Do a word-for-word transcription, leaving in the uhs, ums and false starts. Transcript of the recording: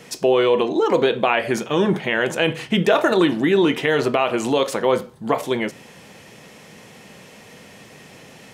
spoiled a little bit by his own parents, and he definitely really cares about his looks, like always ruffling his